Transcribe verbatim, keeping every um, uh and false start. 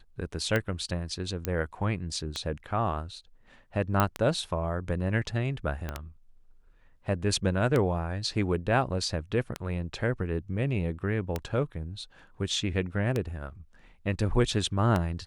that the circumstances of their acquaintances had caused had not thus far been entertained by him. Had this been otherwise, he would doubtless have differently interpreted many agreeable tokens which she had granted him, and to which his mind